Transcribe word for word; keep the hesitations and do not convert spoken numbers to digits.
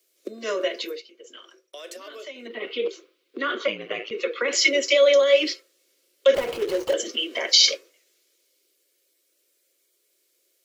No, that Jewish kid does not. On top I'm not of saying that that kid's not saying that that kid's oppressed in his daily life, but that kid just doesn't need that shit.